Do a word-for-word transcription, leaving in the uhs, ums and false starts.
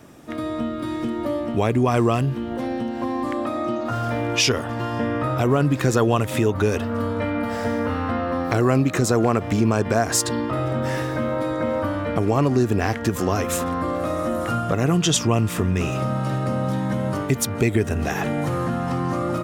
Why do I run? Sure, I run because I want to feel good. I run because I want to be my best. I want to live an active life. But I don't just run for me. It's bigger than that.